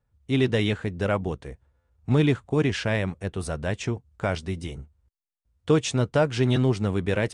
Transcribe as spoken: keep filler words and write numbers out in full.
или доехать до работы, мы легко решаем эту задачу каждый день. Точно так же не нужно выбирать